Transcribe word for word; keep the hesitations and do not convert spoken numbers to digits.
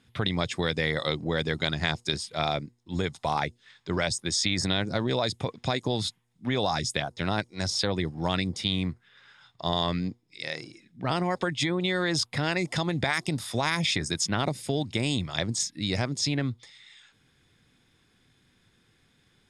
pretty much where they are, where they're going to have to uh, live by the rest of the season. I, I realize P- Pikiell's realize that they're not necessarily a running team. Um, Ron Harper Junior is kind of coming back in flashes. It's not a full game. I haven't you haven't seen him